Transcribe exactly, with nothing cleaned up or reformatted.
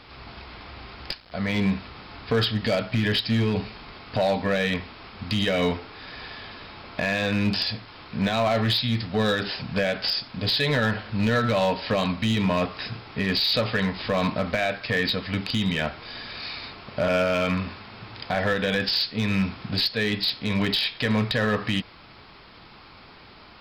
I mean, first we got Peter Steele, Paul Gray, Dio, and now I received word that the singer Nergal from Behemoth is suffering from a bad case of leukemia. Um, I heard that it's in the stage in which chemotherapy